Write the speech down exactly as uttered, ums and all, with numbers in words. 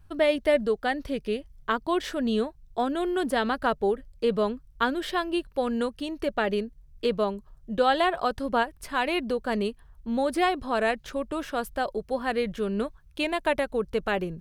মিতব্যয়িতার দোকান থেকে আকর্ষণীয়, অনন্য জামাকাপড় এবং আনুষাঙ্গিক পণ্য কিনতে পারেন এবং ডলার অথবা ছাড়ের দোকানে মোজায় ভরার ছোট সস্তা উপহারের জন্য কেনাকাটা করতে পারেন।